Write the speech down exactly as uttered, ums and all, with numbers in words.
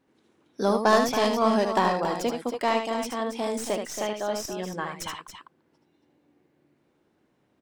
老闆請我去大圍積福街間餐廳食西多士飲奶茶。